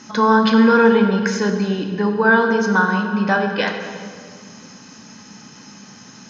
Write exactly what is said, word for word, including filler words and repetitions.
Ho fatto anche un loro remix di The World Is Mine di David Guetta.